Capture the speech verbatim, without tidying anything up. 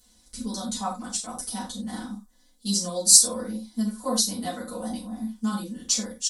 People don't talk much about the captain now. He's an old story, and of course they never go anywhere, not even to church.